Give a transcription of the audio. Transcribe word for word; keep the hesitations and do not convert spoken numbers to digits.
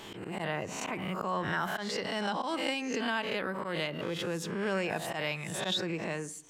had a technical malfunction, and the whole thing did not get recorded, which was really upsetting, especially because